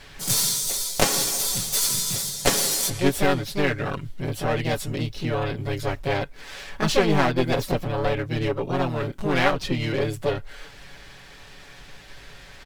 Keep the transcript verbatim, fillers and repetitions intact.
Good sounding snare drum. It's already got some E Q on it and things like that. I'll show you how I did that stuff in a later video, but what I want to point out to you is the